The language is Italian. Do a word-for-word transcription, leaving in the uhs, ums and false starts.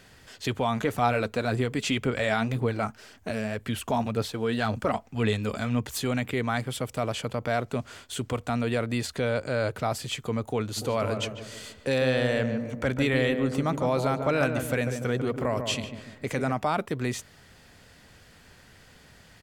Si può anche fare, l'alternativa P C è anche quella eh, più scomoda se vogliamo, però volendo è un'opzione che Microsoft ha lasciato aperto supportando gli hard disk eh, classici come cold storage. Eh, per, per dire, dire l'ultima cosa, qual è la differenza tra i due approcci? È che da una parte PlayStation